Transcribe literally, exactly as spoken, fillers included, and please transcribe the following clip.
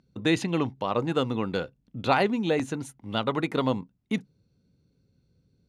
നിർദ്ദേശങ്ങളും പറഞ്ഞു തന്നുകൊണ്ട് ഡ്രൈവിംഗ് ലൈസൻസ് നടപടിക്രമം